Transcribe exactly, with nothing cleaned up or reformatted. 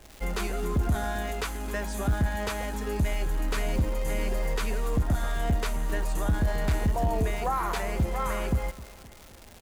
You mine, that's why I had to make, make, make you mine. That's why I had to make, make, make.